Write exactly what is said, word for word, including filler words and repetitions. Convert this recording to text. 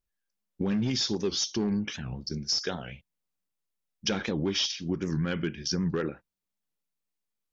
When he saw the storm clouds in the sky, Jacka wished he would have remembered his umbrella.